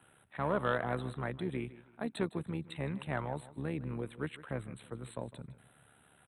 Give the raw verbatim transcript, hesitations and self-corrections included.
However, as was my duty, I took with me ten camels laden with rich presents for the Sultan.